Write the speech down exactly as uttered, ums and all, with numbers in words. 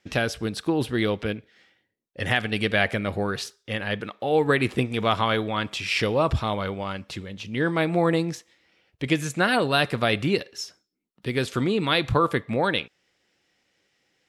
test when schools reopen and having to get back on the horse. And I've been already thinking about how I want to show up, how I want to engineer my mornings, because it's not a lack of ideas. Because for me, my perfect morning